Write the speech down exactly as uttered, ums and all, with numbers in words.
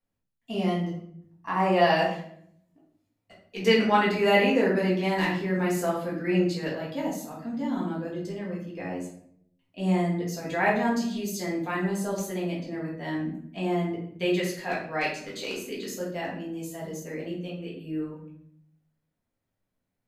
And I, uh didn't wanna do that either, but again, I hear myself agreeing to it, like, "Yes, I'll come down, I'll go to dinner with you guys." And so I drive down to Houston, find myself sitting at dinner with them, and they just cut right to the chase. They just looked at me and they said, "Is there anything that you"